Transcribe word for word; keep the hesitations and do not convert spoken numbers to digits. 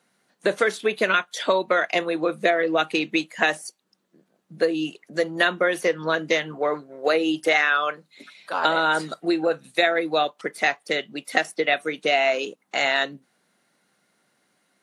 the first week in October, and we were very lucky because the the numbers in London were way down. Got it. Um, we were very well protected. We tested every day, and